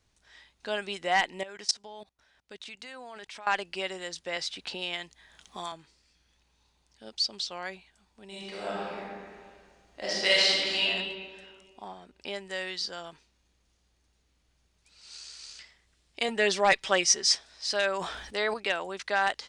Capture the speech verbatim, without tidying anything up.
going to be that noticeable, but you do want to try to get it as best you can. Um, oops, I'm sorry. We need to go out here as best you can um, in those uh, in those right places. So there we go. We've got